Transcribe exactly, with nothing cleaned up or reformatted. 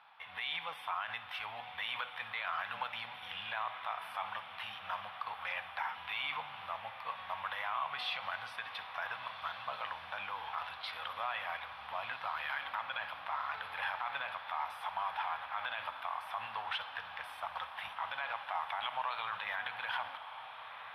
ദൈവ സാന്നിധ്യവും ദൈവത്തിൻ്റെ അനുമതിയും ഇല്ലാത്ത സമൃദ്ധി നമുക്ക് വേണ്ട. ദൈവം നമുക്ക് നമ്മുടെ ആവശ്യമനുസരിച്ച് തരുന്ന നന്മകളുണ്ടല്ലോ, അത് ചെറുതായാലും വലുതായാലും അതിനകത്ത് അനുഗ്രഹം, അതിനകത്ത് സമാധാനം, അതിനകത്ത് സന്തോഷത്തിൻ്റെ സമൃദ്ധി, അതിനകത്ത് തലമുറകളുടെ അനുഗ്രഹം.